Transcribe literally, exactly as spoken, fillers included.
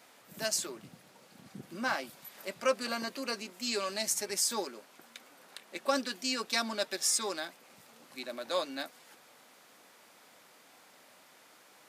da soli, mai. È proprio la natura di Dio non essere solo. E quando Dio chiama una persona, qui la Madonna,